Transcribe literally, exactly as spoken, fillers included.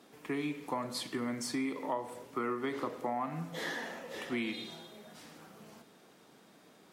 constituency of Berwick-upon-Tweed.